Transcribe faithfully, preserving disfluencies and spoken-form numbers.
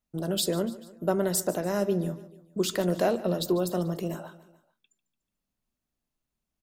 de no sé on, vam anar a espetegar a Avinyó, buscant hotel a les dues de la matinada.